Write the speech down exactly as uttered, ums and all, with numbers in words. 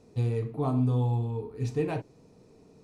Eh, cuando estén